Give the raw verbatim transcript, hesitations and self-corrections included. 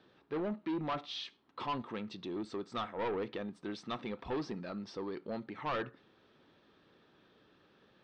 there won't be much conquering to do, so it's not heroic, and it's, there's nothing opposing them, so it won't be hard.